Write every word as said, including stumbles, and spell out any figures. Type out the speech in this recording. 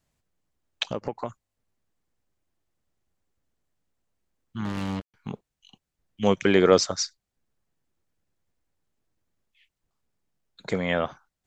Ah, pourquoi? Mm, muy peligrosas. Qué miedo.